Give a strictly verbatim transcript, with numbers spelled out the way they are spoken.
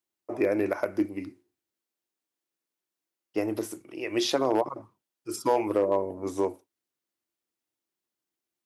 يعني لحد كبير. يعني بس يعني مش شبه بعض. السمر اه بالظبط.